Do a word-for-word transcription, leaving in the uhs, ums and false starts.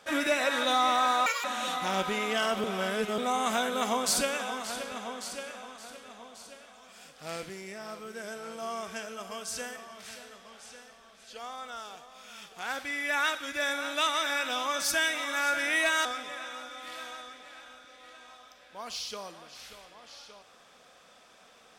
الله أبي عبد الله الحسين أبي عبد الله الحسين جانا أبي عبد الله الحسين أبي ما شاء الله